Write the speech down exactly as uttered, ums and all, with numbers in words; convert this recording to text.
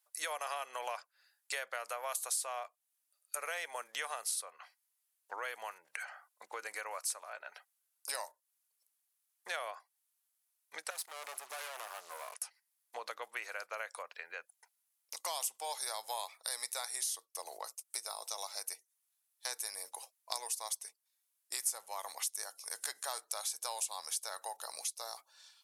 Joona Hannula G P:ltä vastassa Raymond Johansson. Raymond on kuitenkin ruotsalainen. Joo. Joo. Mitäs me odotetaan Joona Hannulalta? Muuta kuin vihreätä rekordin. No kaasupohjaa vaan. Ei mitään hissuttelua. Että pitää otella heti, heti niin kuin alusta asti itse varmasti ja, ja käyttää sitä osaamista ja kokemusta. Ja